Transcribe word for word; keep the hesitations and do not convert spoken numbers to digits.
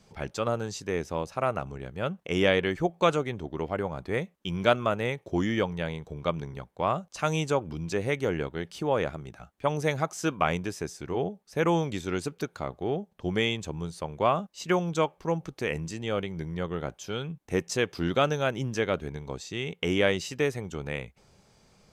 발전하는 시대에서 살아남으려면 에이아이를 효과적인 도구로 활용하되 인간만의 고유 역량인 공감 능력과 창의적 문제 해결력을 키워야 합니다. 평생 학습 마인드셋으로 새로운 기술을 습득하고 도메인 전문성과 실용적 프롬프트 엔지니어링 능력을 갖춘 대체 불가능한 인재가 되는 것이 에이아이 시대 생존에